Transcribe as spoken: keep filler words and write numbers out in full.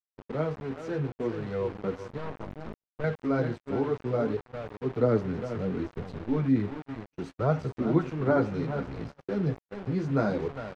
Разные цены тоже я вам подснял. пять лари, сорок лари. Вот разные ценовые категории. шестнадцать. В общем, разные, разные цены. Не знаю, вот